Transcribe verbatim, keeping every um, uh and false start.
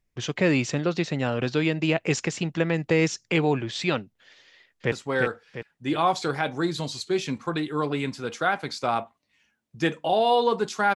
Eso que dicen los diseñadores de hoy en día es que simplemente es evolución. That's where the officer had reasonable suspicion pretty early into the traffic stop. Did all of the traffic